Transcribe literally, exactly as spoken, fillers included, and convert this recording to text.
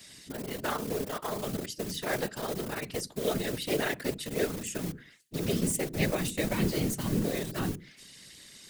Hani ben bunu anladım, işte dışarıda kaldım, herkes kullanıyor, bir şeyler kaçırıyormuşum gibi hissetmeye başlıyor bence insan. Bu yüzden